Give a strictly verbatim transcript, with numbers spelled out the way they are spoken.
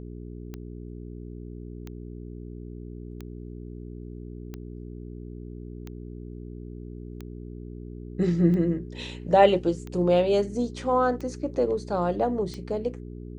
Dale, pues tú me habías dicho antes que te gustaba la música electrónica.